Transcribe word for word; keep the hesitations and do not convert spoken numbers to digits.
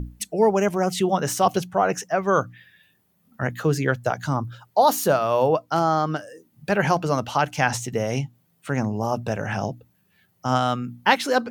or whatever else you want. The softest products ever are at cozy earth dot com. Also, um, BetterHelp is on the podcast today. Friggin' love BetterHelp. Um, actually,